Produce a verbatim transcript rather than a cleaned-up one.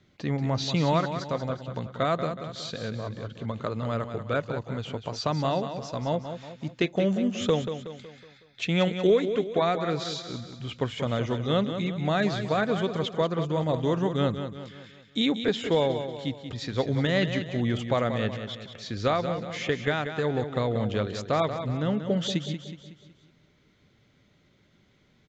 Tem uma senhora que estava na arquibancada, a arquibancada não era coberta, ela começou a passar mal, passar mal e ter convulsão. Tinham oito quadras dos profissionais jogando e mais várias outras quadras do amador jogando. E o pessoal que precisava, o médico e os paramédicos que precisavam chegar até o local onde ela estava, não conseguiam.